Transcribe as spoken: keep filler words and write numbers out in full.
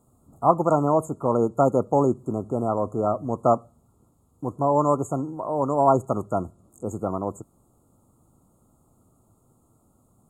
alkuperäinen otsikko oli taiteen poliittinen genealogia, mutta, mutta mä oon oikeastaan oon vaihtanut tämän esitelmän otsikon.